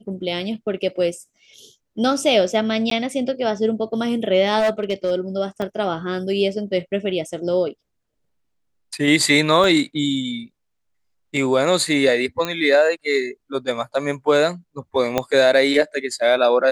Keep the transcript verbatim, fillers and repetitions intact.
cumpleaños porque pues, no sé, o sea, mañana siento que va a ser un poco más enredado porque todo el mundo va a estar trabajando y eso, entonces preferí hacerlo hoy. Sí, sí, ¿no? Y, y, y bueno, si hay disponibilidad de que los demás también puedan, nos podemos quedar ahí hasta que se haga la hora